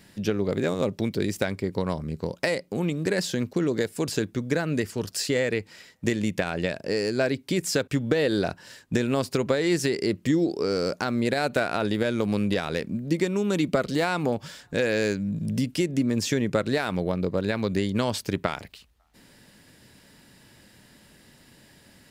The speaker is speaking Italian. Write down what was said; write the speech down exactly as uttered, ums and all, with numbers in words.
Gianluca, vediamo dal punto di vista anche economico, è un ingresso in quello che è forse il più grande forziere dell'Italia, eh, la ricchezza più bella del nostro paese e più eh, ammirata a livello mondiale. Di che numeri parliamo, eh, di che dimensioni parliamo quando parliamo dei nostri parchi?